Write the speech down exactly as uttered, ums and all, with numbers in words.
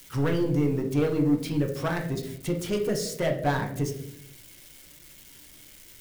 grained in the daily routine of practice, to take a step back, to